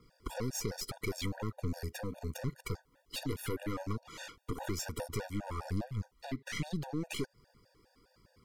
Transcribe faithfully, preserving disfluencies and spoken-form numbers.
Prince à cette occasion-là qu'on a été en contact. Il a fallu un an pour que cette interview arrive. Et puis donc,